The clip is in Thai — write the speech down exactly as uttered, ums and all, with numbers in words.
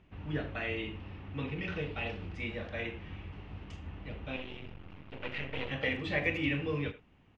กูอยากไปเมืองที่ไม่เคยไปเหมือนจีนอยากไปอยากไปอยากไปไทเปไทเปผู้ชายก็ดีนะเมืองอยาก